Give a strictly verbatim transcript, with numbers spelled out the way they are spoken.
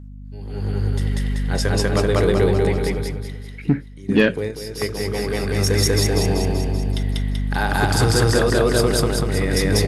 Hacer hacer un par de preguntas y después eh, como que me dice a